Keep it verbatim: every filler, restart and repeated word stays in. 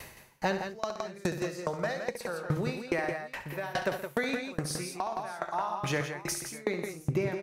and plug into this omega term, we get that the frequency of our object experiencing damping